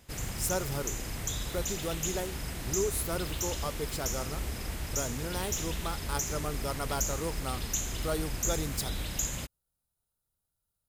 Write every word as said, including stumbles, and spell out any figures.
सर्भहरू प्रतिद्वन्द्वीलाई लो सर्भको अपेक्षा गर्न र निर्णायक रूपमा आक्रमण गर्नबाट रोक्न प्रयोग गरिन्छन्।